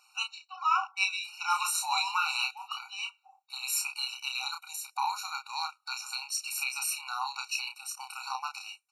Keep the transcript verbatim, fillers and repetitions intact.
Ele foi uma época, ele, ele, ele era o principal jogador da Juventus que fez a final da Champions contra o Real Madrid.